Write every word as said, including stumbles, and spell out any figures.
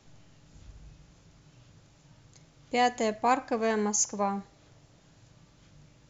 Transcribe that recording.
пятая парковая москва